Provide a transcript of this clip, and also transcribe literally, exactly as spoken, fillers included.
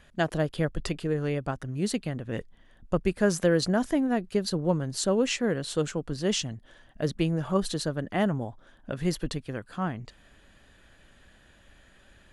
Not that I care particularly about the music end of it, but because there is nothing that gives a woman so assured a social position as being the hostess of an animal of his particular kind.